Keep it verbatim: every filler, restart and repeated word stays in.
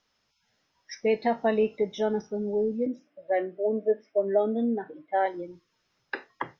Später verlegte Jonathan Williams seinen Wohnsitz von London nach Italien.